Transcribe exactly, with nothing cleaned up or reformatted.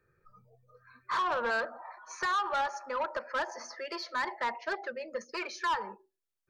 However, Saab was not the first Swedish manufacturer to win the Swedish Rally.